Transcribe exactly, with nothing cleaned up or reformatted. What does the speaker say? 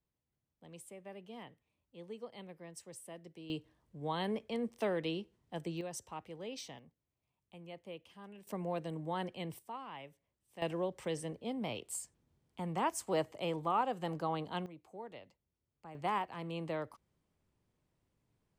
Let me say that again. Illegal immigrants were said to be one in thirty of the U S population, and yet they accounted for more than one in five federal prison inmates. And that's with a lot of them going unreported. By that, I mean they're